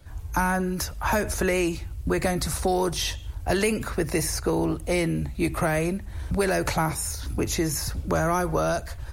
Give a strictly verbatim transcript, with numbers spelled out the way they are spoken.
And hopefully we're going to forge a link with this school in Ukraine, Willow Class, which is where I work,